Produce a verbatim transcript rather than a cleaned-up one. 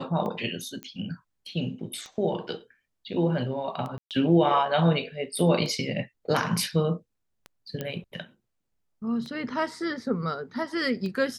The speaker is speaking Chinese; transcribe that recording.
话，我觉得是挺挺不错的。就很多呃植物啊，然后你可以坐一些缆车之类的。哦，所以它是什么？它是一个